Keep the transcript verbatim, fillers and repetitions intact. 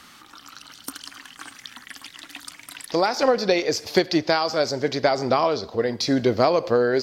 The last number today is fifty thousand, as in fifty thousand dollars, according to developers.